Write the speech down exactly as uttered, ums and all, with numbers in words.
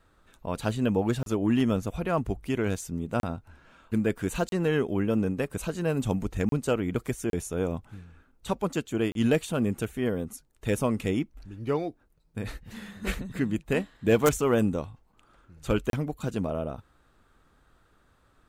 어, 자신의 머그샷을 올리면서 화려한 복귀를 했습니다. 근데 그 사진을 올렸는데 그 사진에는 전부 대문자로 이렇게 쓰여 있어요. 음. 첫 번째 줄에 election interference, 대선 개입. 민경욱. 네. 그 밑에 never surrender, 음. 절대 항복하지 말아라.